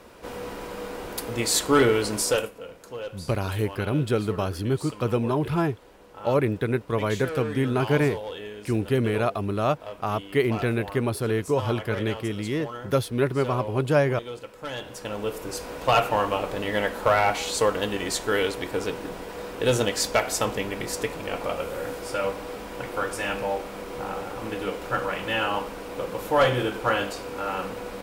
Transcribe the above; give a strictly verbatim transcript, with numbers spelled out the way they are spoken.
these screws instead of the clips. बराहे करम जल्दबाजी में कोई कदम ना उठाएं और इंटरनेट प्रोवाइडर तब्दील ना करें, क्योंकि मेरा अमला आपके इंटरनेट के मसले को हल करने के लिए दस मिनट में वहां पहुंच जाएगा। It doesn't expect something to be sticking up out of there. So, like for example, uh, I'm going to do a print right now, but before I do the print, um,